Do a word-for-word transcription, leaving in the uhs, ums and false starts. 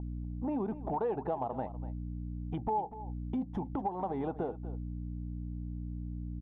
നീ ഒരു കുട എടുക്കാൻ മറന്നേ. ഇപ്പോ ഈ ചുട്ടുപൊള്ളണ വെയിലത്ത്